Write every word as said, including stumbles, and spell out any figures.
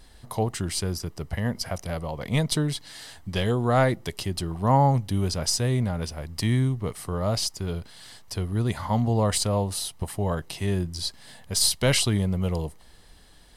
Culture says that the parents have to have all the answers. They're right, the kids are wrong. Do as I say, not as I do. But for us to to really humble ourselves before our kids, especially in the middle of